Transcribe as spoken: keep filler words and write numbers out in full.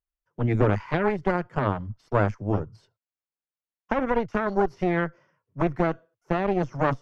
when you go to harrys.com slash woods. Hi, everybody. Tom Woods here. We've got Thaddeus Russell.